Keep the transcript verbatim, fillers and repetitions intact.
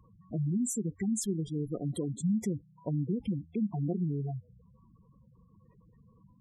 en mensen de kans willen geven om te ontmoeten, ontdekken en ander leven.